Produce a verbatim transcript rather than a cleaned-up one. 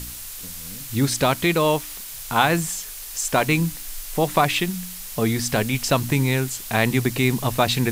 Mm-hmm. You started off as studying for fashion, or you studied something else and you became a fashion